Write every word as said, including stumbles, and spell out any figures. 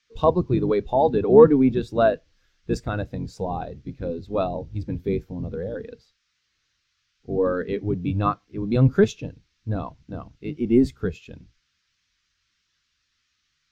publicly the way Paul did, or do we just let this kind of thing slide because, well, he's been faithful in other areas? Or it would be not, it would be unchristian. No, no, it, it is Christian.